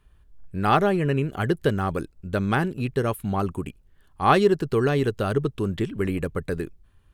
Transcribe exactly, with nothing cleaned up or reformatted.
நாராயணனின் அடுத்த நாவல் the man eater of Malgudi ஆயிரத்து தொள்ளாயிரத்து அறுபத்தொன்றில் வெளியிடப்பட்டது.